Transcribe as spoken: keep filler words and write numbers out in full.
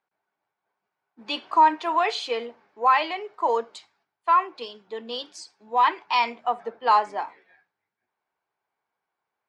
The controversial Vaillancourt fountain dominates one end of the plaza.